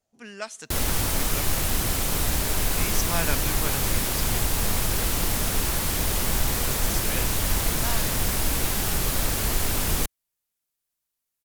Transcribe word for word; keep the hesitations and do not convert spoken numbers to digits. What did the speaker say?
belastet. Diesmal darüber, dass wir das